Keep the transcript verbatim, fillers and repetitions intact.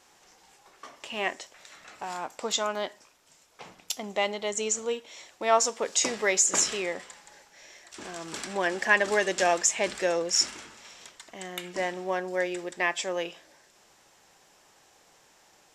can't uh, push on it and bend it as easily. We also put two braces here. Um, one kind of where the dog's head goes, and then one where you would naturally